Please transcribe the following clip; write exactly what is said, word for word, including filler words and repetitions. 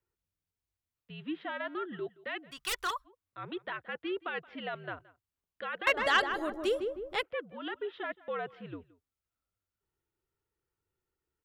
TV সারানোর লোকটার দিকে তো আমি তাকাতেই পারছিলাম না। কাদার দাগ ভর্তি একটা গোলাপি শার্ট পরা ছিল।